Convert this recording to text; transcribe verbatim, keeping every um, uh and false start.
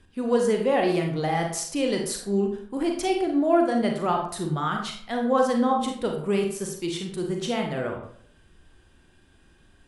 He was a very young lad, still at school, who had taken more than a drop too much and was an object of great suspicion to the general.